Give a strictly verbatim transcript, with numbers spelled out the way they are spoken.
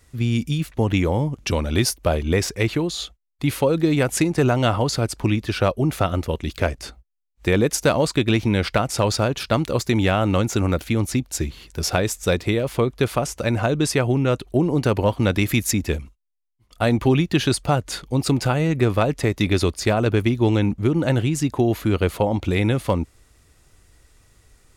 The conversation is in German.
Wie Yves Bourdillon, Journalist bei Les Echos, die Folge jahrzehntelanger haushaltspolitischer Unverantwortlichkeit. Der letzte ausgeglichene Staatshaushalt stammt aus dem Jahr neunzehnhundertvierundsiebzig, das heißt, seither folgte fast ein halbes Jahrhundert ununterbrochener Defizite. Ein politisches Patt und zum Teil gewalttätige soziale Bewegungen würden ein Risiko für Reformpläne von